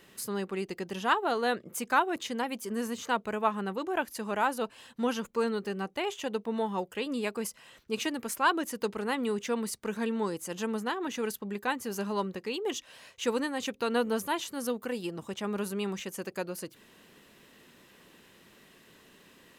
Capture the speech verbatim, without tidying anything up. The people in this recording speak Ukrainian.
основної політики держави, але цікаво, чи навіть незначна перевага на виборах цього разу може вплинути на те, що допомога Україні якось, якщо не послабиться, то принаймні у чомусь пригальмується. Адже ми знаємо, що в республіканців загалом такий імідж, що вони начебто неоднозначно за Україну, хоча ми розуміємо, що це така досить